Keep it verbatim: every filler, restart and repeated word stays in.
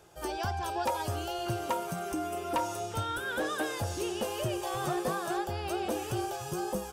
Ayo cabut lagi.